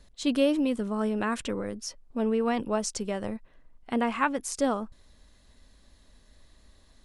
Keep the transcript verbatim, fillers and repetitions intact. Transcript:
She gave me the volume afterwards, when we went west together, and I have it still.